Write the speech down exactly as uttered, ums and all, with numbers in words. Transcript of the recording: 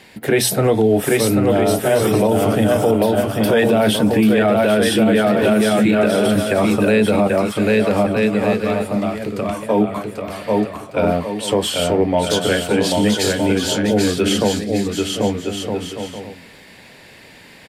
Christelijk of gelovig in God, tweeduizend, drie jaar, duizend jaar, duizend, vierduizend jaar geleden had, geleden had, geleden had, vandaag de dag ook, ook, uh, zoals Solomon schreef, er is niks nieuws onder de zon, onder de zon, de zon, de zon.